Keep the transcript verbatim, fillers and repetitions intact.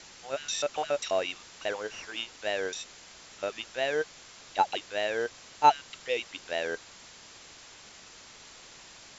Once upon a time, there were three bears. A big bear, a big bear, and a baby bear.